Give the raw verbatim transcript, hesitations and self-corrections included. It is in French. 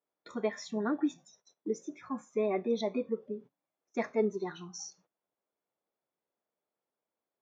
Autre version linguistique, le site français a déjà développé certaines divergences.